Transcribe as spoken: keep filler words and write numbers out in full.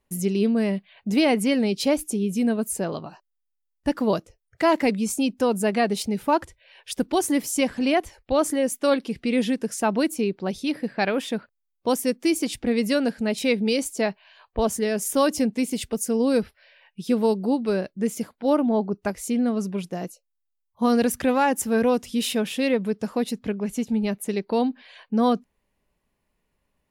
разделимые, две отдельные части единого целого. Так вот, как объяснить тот загадочный факт, что после всех лет, после стольких пережитых событий, и плохих, и хороших, после тысяч проведенных ночей вместе, после сотен тысяч поцелуев, его губы до сих пор могут так сильно возбуждать? Он раскрывает свой рот еще шире, будто хочет проглотить меня целиком, но